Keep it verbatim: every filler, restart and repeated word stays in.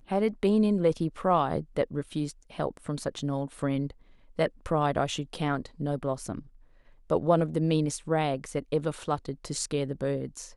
Had it been in Letty pride that refused help from such an old friend, that pride I should count no blossom, but one of the meanest rags that ever fluttered to scare the birds.